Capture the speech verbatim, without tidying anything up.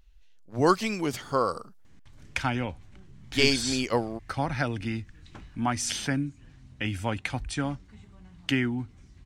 Working with her Caio gave me a Corhelgi, mae llyn ei foicotio, giw